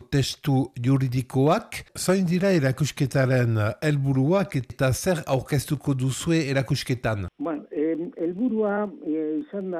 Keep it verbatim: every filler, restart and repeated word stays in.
testu juridikoak. Zain dira erakusketaren helburuak eta zer aurkeztuko duzue erakusketan? Bueno, helburua izan da